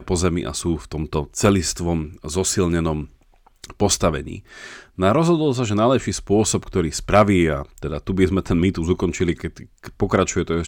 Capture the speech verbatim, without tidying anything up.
po zemi a sú v tomto celistvom, zosilnenom postavení. No a rozhodol sa, že najlepší spôsob, ktorý spraví, a teda tu by sme ten mýtus ukončili, keď pokračuje to